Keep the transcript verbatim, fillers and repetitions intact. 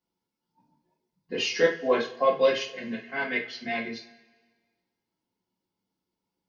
The strip was published in the Comics magazine.